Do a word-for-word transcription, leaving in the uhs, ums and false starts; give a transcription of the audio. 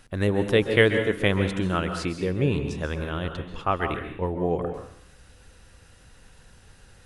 and they will take care that their families do not exceed their means, having an eye to poverty or war.